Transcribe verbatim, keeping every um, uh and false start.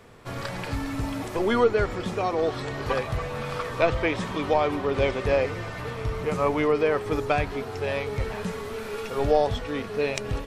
But we were there for Scott Olson today. That's basically why we were there today. You know, we were there for the banking thing and the Wall Street thing.